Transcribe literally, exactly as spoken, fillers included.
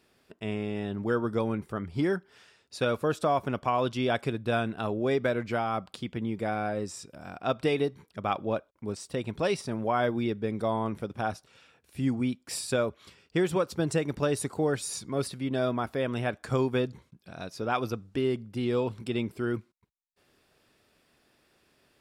and where we're going from here. So first off, an apology. I could have done a way better job keeping you guys uh, updated about what was taking place and why we have been gone for the past few weeks. So here's what's been taking place. Of course, most of you know my family had COVID, uh, so that was a big deal getting through.